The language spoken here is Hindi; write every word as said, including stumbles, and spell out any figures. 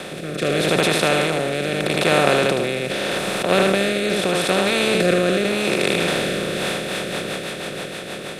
चौबीस पच्चीस साल में होंगे, क्या हालत होगी। और मैं ये सोचता हूँ कि घर वाले भी